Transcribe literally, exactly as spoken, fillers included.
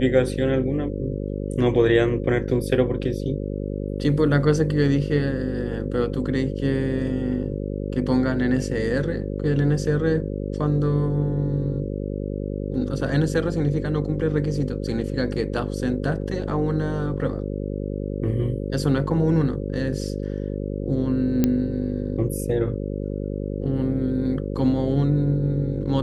explicación alguna. No podrían ponerte un cero porque sí. Sí, pues la cosa que yo dije, pero tú crees que, que pongan N S R, que el N S R cuando... O sea, N S R significa no cumple requisitos, significa que te ausentaste a una prueba. Uh-huh. Eso no es como un uno, es un... Un cero. Un, como un